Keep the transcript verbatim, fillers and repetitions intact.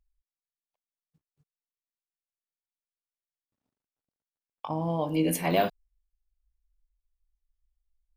哦，你的材料